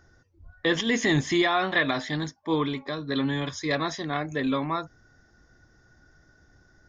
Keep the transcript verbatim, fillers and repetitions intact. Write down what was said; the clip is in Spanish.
Es licenciado en Relaciones Públicas de la Universidad Nacional de Lomas de Zamora.